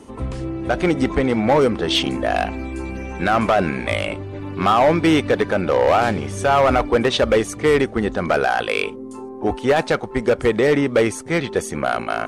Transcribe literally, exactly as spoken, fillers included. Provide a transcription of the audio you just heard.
lakini jipeni moyo mtashinda. Namba nne. Maombi katika ndoa ni sawa na kuendesha baiskeli kwenye tambalale. Ukiacha kupiga pedeli baiskeli itasimama.